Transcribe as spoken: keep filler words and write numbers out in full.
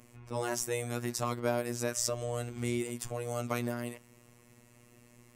The last thing that they talk about is that someone made a twenty-one by nine